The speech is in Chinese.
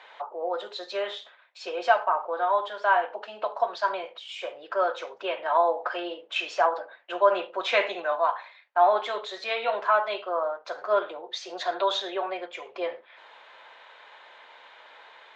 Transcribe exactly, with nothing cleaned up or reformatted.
法国，我就直接写一下法国，然后就在 booking dot com 上面选一个酒店，然后可以取消的，如果你不确定的话，然后就直接用它那个整个流行程都是用那个酒店。